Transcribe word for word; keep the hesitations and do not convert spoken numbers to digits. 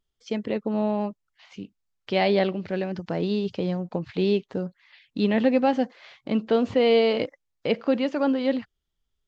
siempre como si, que hay algún problema en tu país, que hay algún conflicto, y no es lo que pasa. Entonces, es curioso cuando yo les